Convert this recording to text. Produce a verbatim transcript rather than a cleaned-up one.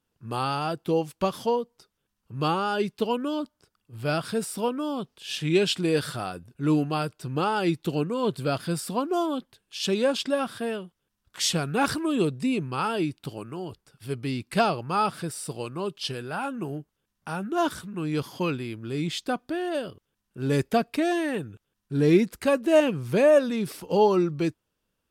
מה טוב פחות, מה היתרונות והחסרונות שיש לאחד, לעומת מה היתרונות והחסרונות שיש לאחר. כשאנחנו יודעים מה היתרונות ובעיקר מה החסרונות שלנו, אנחנו יכולים להשתפר, לתקן, להתקדם ולפעול